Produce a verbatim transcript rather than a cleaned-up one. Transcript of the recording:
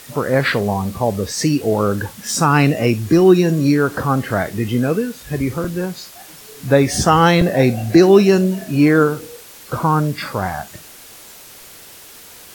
upper echelon called the Sea Org sign a billion-year contract. Did you know this? Have you heard this? They sign a billion-year contract